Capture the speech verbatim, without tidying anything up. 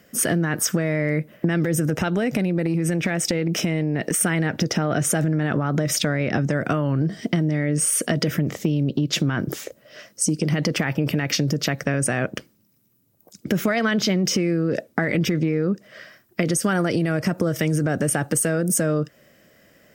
And that's where members of the public, anybody who's interested, can sign up to tell a seven minute wildlife story of their own. And there's a different theme each month. So you can head to Tracking Connection to check those out. Before I launch into our interview, I just want to let you know a couple of things about this episode. So